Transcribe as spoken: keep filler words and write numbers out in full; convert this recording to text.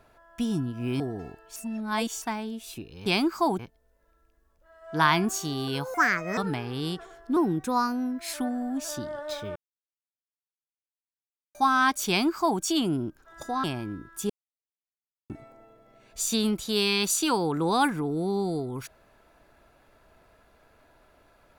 鬓云心哀腮雪，前后揽起画蛾眉，弄妆梳洗迟。花前后镜，花面间，新贴绣罗襦。